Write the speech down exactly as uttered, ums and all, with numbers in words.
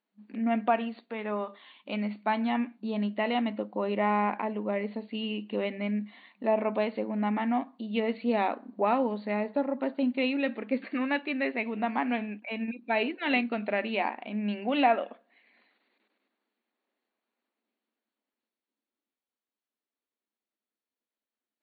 no en París, pero en España y en Italia me tocó ir a, a lugares así que venden la ropa de segunda mano y yo decía, wow, o sea, esta ropa está increíble porque está en una tienda de segunda mano. En, en mi país no la encontraría en ningún lado.